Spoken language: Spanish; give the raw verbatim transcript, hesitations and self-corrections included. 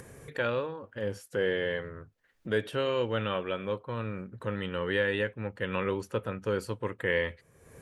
complicado, este, de hecho, bueno, hablando con, con mi novia, ella como que no le gusta tanto eso porque